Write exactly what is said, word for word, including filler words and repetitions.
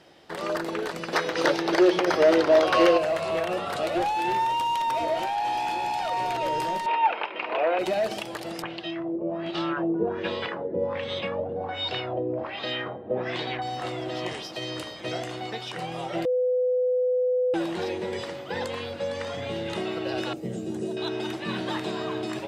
Tradition for every volunteer that helps me out. My gift for you. All right, guys. Cheers. Picture. All right.